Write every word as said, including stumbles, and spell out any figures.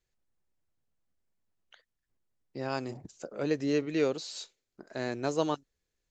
Yani öyle diyebiliyoruz. Ee, ne zaman